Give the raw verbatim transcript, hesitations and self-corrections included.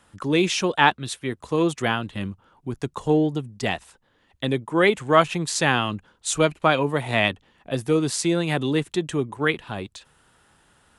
glacial atmosphere closed round him with the cold of death, and a great rushing sound swept by overhead as though the ceiling had lifted to a great height.